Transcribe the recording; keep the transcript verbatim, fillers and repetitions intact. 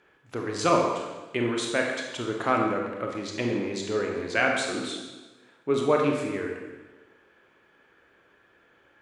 The result, in respect to the conduct of his enemies during his absence, was what he feared.